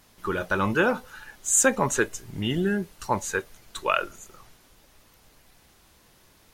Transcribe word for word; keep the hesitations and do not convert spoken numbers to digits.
Nicolas Palander, cinquante-sept mille trente-sept Thouars